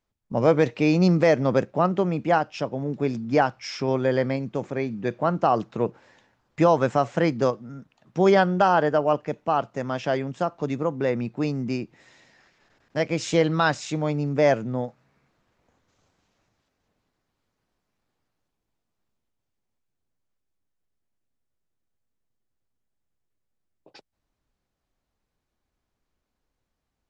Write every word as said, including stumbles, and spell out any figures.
Ma poi perché in inverno, per quanto mi piaccia comunque il ghiaccio, l'elemento freddo e quant'altro, piove, fa freddo, mh, puoi andare da qualche parte, ma c'hai un sacco di problemi, quindi non è che sia il massimo in inverno.